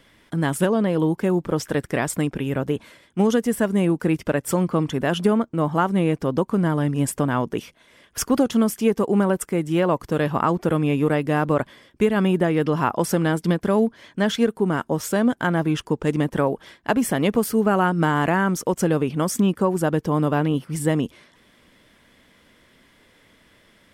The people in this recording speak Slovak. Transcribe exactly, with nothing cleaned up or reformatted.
Na zelenej lúke uprostred krásnej prírody. Môžete sa v nej ukryť pred slnkom či dažďom, no hlavne je to dokonalé miesto na oddych. V skutočnosti je to umelecké dielo, ktorého autorom je Juraj Gábor. Pyramída je dlhá osemnásť metrov, na šírku má osem a na výšku päť metrov. Aby sa neposúvala, má rám z oceľových nosníkov zabetónovaných v zemi.